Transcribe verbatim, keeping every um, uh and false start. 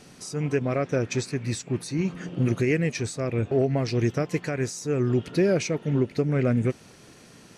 Sunt demarate aceste discuții pentru că e necesară o majoritate care să lupte, așa cum luptăm noi la nivel